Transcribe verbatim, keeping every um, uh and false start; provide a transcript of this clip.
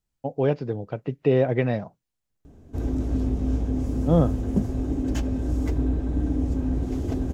お、おやつでも買ってきてあげなよ。うん。